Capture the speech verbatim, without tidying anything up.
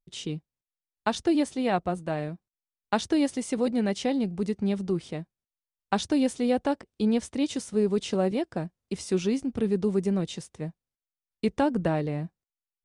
Чи. А что, если я опоздаю? А что, если сегодня начальник будет не в духе? А что, если я так и не встречу своего человека и всю жизнь проведу в одиночестве? И так далее.